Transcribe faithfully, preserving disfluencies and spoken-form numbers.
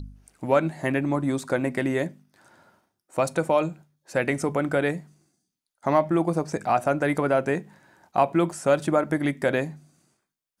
One handed mode use करने के लिए first of all settings open करें। हम आप लोगों को सबसे आसान तरीका बताते, आप लोग सर्च बार पे क्लिक करें,